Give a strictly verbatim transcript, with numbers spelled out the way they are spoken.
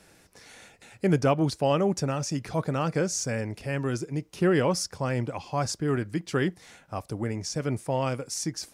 In the doubles final, Thanasi Kokkinakis and Canberra's Nick Kyrgios claimed a high-spirited victory after winning seven five, six